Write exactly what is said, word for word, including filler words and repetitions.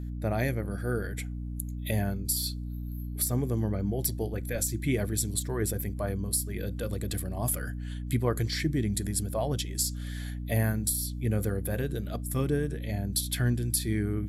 that I have ever heard. And some of them are by multiple, like the S C P, every single story is, I think, by mostly a, like a different author. People are contributing to these mythologies, and, you know, they're vetted and upvoted and turned into